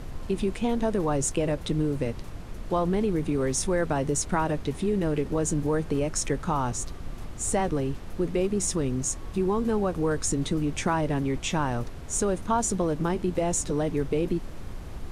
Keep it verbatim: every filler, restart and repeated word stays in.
if you can't otherwise get up to move it. While many reviewers swear by this product, a few note it wasn't worth the extra cost. Sadly, with baby swings, you won't know what works until you try it on your child, so if possible it might be best to let your baby